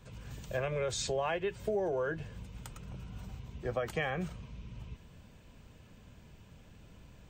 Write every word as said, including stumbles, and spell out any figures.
and I'm going to slide it forward if I can.